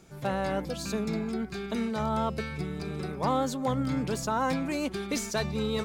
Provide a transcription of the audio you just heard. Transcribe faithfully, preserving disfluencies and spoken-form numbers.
Father soon, and ah, but he was wondrous angry. He said, "Ye